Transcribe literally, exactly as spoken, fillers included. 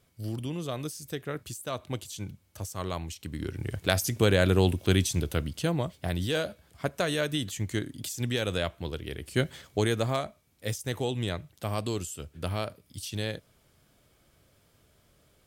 vurduğunuz anda sizi tekrar piste atmak için tasarlanmış gibi görünüyor. Lastik bariyerler oldukları için de tabii ki ama yani ya hatta ya değil çünkü ikisini bir arada yapmaları gerekiyor. Oraya daha esnek olmayan, daha doğrusu daha içine